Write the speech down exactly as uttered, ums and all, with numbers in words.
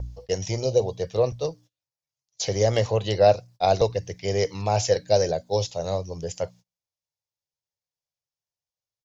porque entiendo de bote pronto, sería mejor llegar a algo que te quede más cerca de la costa, ¿no? Donde está